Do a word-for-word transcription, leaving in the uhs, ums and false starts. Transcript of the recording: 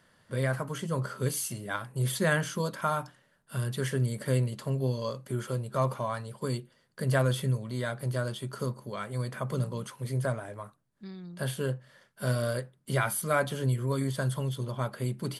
对呀，它不是一种可喜呀。你虽然说它，呃，就是你可以，你通过，比如说你高考啊，你会更加的去努力啊，更加的去刻苦啊，因为它不能够重新再来嘛。嗯。但是，呃，雅思啊，就是你如果预算充足的话，可以不停。